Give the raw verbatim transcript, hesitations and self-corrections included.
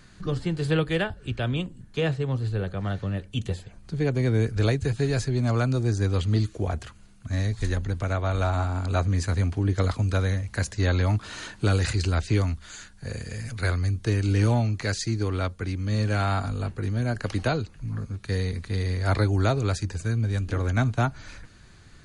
conscientes de lo que era y también qué hacemos desde la Cámara con el I T C. Tú fíjate que de, de la I T C ya se viene hablando desde dos mil cuatro. Eh, que ya preparaba la, la Administración Pública, la Junta de Castilla y León, la legislación. Eh, realmente León, que ha sido la primera la primera capital que, que ha regulado las I T C mediante ordenanza,